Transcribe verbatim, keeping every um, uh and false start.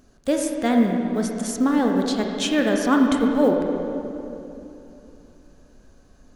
This, then, was the smile which had cheered us on to hope.